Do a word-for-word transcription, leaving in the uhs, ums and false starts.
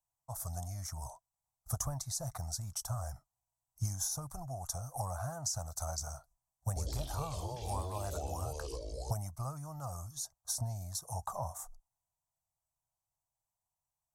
often than usual, for twenty seconds each time. Use soap and water or a hand sanitizer. When you get home or arrive at work, when you blow your nose, sneeze or cough,